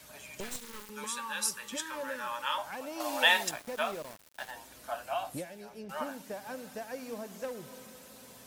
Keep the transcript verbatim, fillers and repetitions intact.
because you just loosen this, they just come right on out. On in, tighten it up, and then cut it off. يعني إن كنت أنت أيها الزوج